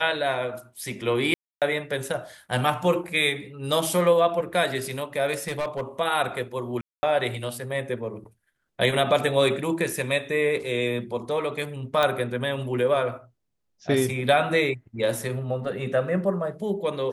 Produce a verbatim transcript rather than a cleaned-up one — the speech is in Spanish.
la ciclovía está bien pensada. Además porque no solo va por calle, sino que a veces va por parques, por bulevares y no se mete por... Hay una parte en Godoy Cruz que se mete eh, por todo lo que es un parque, entre medio de un bulevar Sí, así grande y haces un montón. Y también por Maipú, cuando